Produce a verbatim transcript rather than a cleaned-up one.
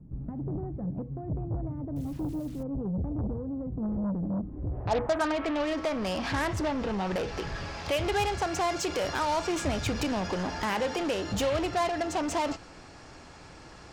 അടുത്ത ദിവസം എപ്പോഴത്തേക്കും പോലെ ആദം ഓഫീസിലേക്ക് വരികയും തന്റെ ജോലികൾ ചെയ്യാനും തുടങ്ങി. അല്പസമയത്തിനുള്ളിൽ തന്നെ ഹാൻസ് വെൻഡറും അവിടെ എത്തി. രണ്ടുപേരും സംസാരിച്ചിട്ട് ആ ഓഫീസിനെ ചുറ്റി നോക്കുന്നു. ആദത്തിന്റെ ജോലിക്കാരോടും സംസാരിച്ചു